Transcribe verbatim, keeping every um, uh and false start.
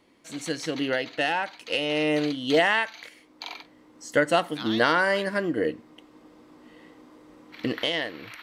And says he'll be right back, and Yak starts off with nine hundred. An N.